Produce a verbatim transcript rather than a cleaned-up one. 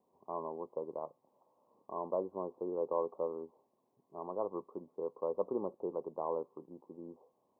I don't know, we'll check it out. Um, but I just want to show you like all the covers. Um, I got it for a pretty fair price. I pretty much paid like a dollar for each of these.